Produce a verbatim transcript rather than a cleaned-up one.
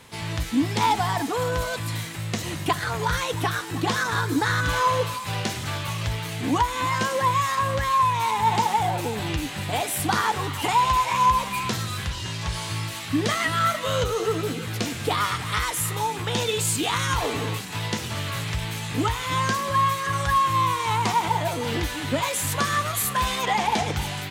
Neighborhood, come like I'm gone now. Well, well, well, es varu tērēt. Nevar būt, ka esmu miris jau. Well, well, well, es varu smērēt.